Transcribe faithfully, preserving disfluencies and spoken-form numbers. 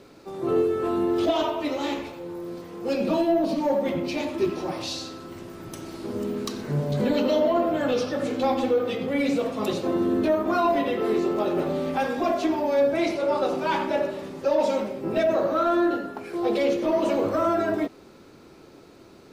Plot belike when those who have rejected Christ. There is no wonder the scripture talks about degrees of punishment. There will be degrees of punishment. And much of it will be based upon the fact that those who never heard against those who heard and rejected.